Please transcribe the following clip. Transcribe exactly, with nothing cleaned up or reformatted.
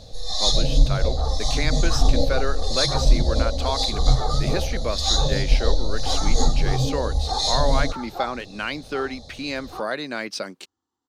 published, titled The Campus Confederate Legacy We're Not Talking About. The History Busts for today's show were Rick Sweet and Jay Swords. R O I can be found at nine thirty p.m. Friday nights on